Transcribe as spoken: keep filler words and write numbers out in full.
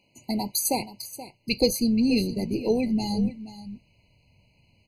and upset because he knew that the old man